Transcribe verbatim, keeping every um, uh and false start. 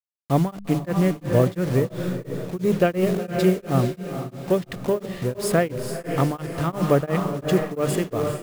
ᱟᱢᱟᱜ internet browser ᱨᱮ ᱠᱩᱞᱤ ᱫᱟᱲᱮᱭᱟᱜᱼᱟ ᱡᱮ ᱟᱢ ᱠᱚᱥᱴᱠᱳ ᱳᱭᱮᱵᱥᱟᱭᱤᱴ ᱟᱢᱟᱜ ᱴᱷᱟᱶ ᱵᱟᱰᱟᱭ ᱦᱚᱪᱚ ᱠᱚᱣᱟ ᱥᱮ ᱵᱟᱝ ᱾